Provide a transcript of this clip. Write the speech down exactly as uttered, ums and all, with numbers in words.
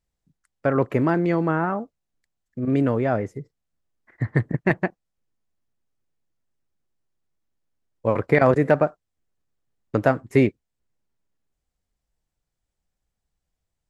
Pero lo que más miedo me ha dado, mi novia a veces. ¿Por qué? A vos sí te ha pa- contá- Sí,